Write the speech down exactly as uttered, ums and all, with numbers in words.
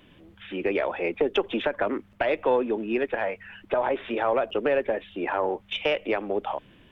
字嘅遊戲，即係捉字蝨咁。第一個用意咧就係、是、就係、是、時候啦，做咩咧？就係、是、時候 check 有冇台。